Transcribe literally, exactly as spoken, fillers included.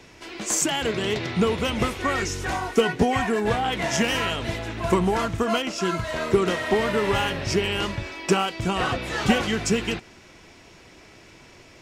Saturday, November first, the Born to Ride Jam. For more information, go to born to ride jam dot com. Get your ticket.